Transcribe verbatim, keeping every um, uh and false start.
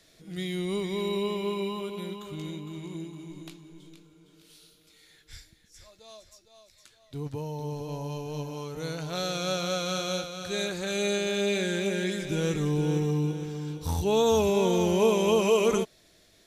میون کوچ دوباره حق حیدر رو خورد.